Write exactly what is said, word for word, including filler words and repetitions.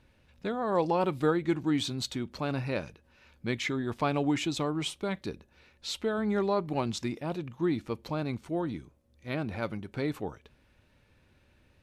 There are a lot of very good reasons to plan ahead. Make sure your final wishes are respected, sparing your loved ones the added grief of planning for you and having to pay for it.